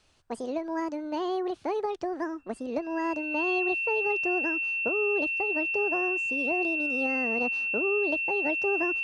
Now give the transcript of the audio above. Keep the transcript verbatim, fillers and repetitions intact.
Voici le mois de mai où les feuilles volent au vent. Voici le mois de mai où les feuilles volent au vent. Ouh, les feuilles volent au vent, si jolies mignonnes. Ouh, les feuilles volent au vent.